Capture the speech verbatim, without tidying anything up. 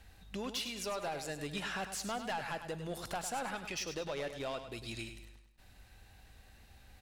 دو چیزا در زندگی حتما در حد مختصر هم که شده باید یاد بگیرید.